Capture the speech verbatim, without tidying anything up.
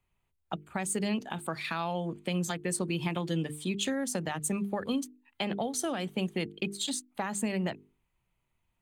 a precedent for how things like this will be handled in the future. So that's important. And also, I think that it's just fascinating that